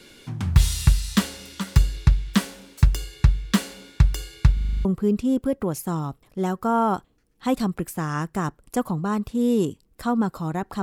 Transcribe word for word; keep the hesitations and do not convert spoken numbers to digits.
ลงพื้นที่เพื่อตรวจสอบแล้วก็ให้คำปรึกษากับเจ้าของบ้านที่เข้ามาขอรับค